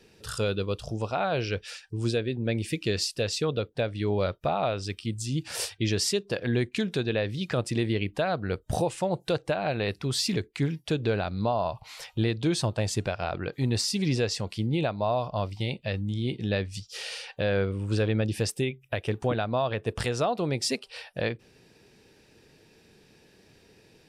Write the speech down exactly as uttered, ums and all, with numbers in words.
de votre ouvrage, vous avez une magnifique citation d'Octavio Paz qui dit, et je cite, « Le culte de la vie, quand il est véritable, profond, total, est aussi le culte de la mort. Les deux sont inséparables. Une civilisation qui nie la mort en vient à nier la vie. Euh, » Vous avez manifesté à quel point la mort était présente au Mexique. Euh,